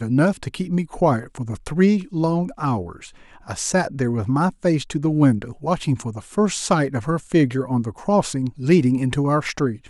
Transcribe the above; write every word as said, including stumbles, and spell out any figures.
enough to keep me quiet for the three long hours I sat there with my face to the window, watching for the first sight of her figure on the crossing leading into our street.